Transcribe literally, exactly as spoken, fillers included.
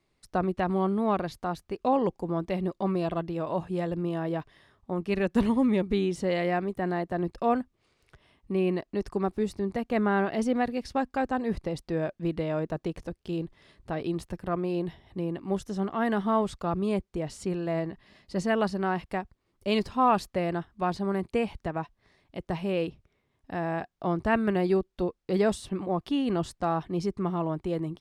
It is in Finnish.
mitä mulla on nuoresta asti ollut, kun mä oon tehnyt omia radio-ohjelmia ja oon kirjoittanut omia biisejä ja mitä näitä nyt on. Niin nyt kun mä pystyn tekemään esimerkiksi vaikka jotain yhteistyövideoita TikTokiin tai Instagramiin, niin musta se on aina hauskaa miettiä silleen, se sellaisena ehkä, ei nyt haasteena, vaan semmoinen tehtävä, että hei, äh, on tämmönen juttu, ja jos mua kiinnostaa, niin sit mä haluan tietenkin